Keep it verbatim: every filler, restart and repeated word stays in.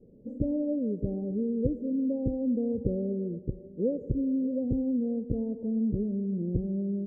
Days are who listened and obeyed. We'll see the hand of God come bring rain.